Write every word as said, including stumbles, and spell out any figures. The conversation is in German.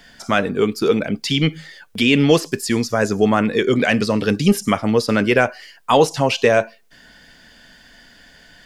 mal in irgend, zu irgendeinem Team gehen muss, beziehungsweise wo man irgendeinen besonderen Dienst machen muss, sondern jeder Austausch, der